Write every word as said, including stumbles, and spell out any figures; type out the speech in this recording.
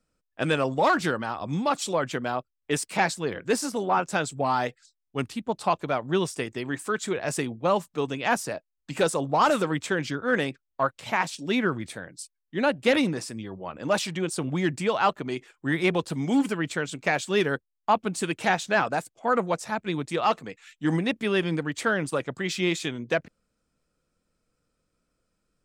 And then a larger amount, a much larger amount is cash later. This is a lot of times why when people talk about real estate, they refer to it as a wealth building asset because a lot of the returns you're earning are cash later returns. You're not getting this in year one unless you're doing some weird deal alchemy where you're able to move the returns from cash later up into the cash now. That's part of what's happening with deal alchemy. You're manipulating the returns like appreciation and depreciation